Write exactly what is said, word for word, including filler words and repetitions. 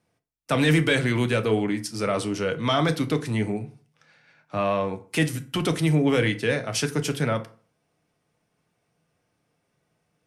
tam nevybehli ľudia do ulic zrazu, že máme túto knihu, keď túto knihu uveríte a všetko, čo tu je na